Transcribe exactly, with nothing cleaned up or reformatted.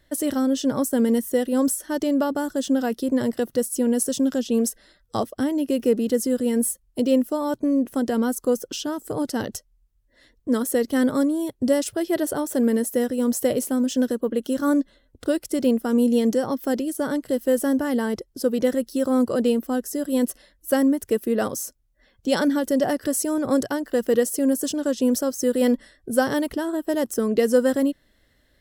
des iranischen Außenministeriums hat den barbarischen Raketenangriff des zionistischen Regimes auf einige Gebiete Syriens in den Vororten von Damaskus scharf verurteilt. Nosset Kanani, der Sprecher des Außenministeriums der Islamischen Republik Iran, drückte den Familien der Opfer dieser Angriffe sein Beileid sowie der Regierung und dem Volk Syriens sein Mitgefühl aus. Die anhaltende Aggression und Angriffe des zionistischen Regimes auf Syrien sei eine klare Verletzung der Souveränität